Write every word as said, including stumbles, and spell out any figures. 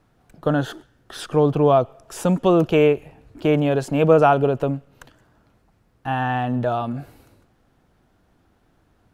going to scroll through a simple k, k nearest neighbors algorithm, and um,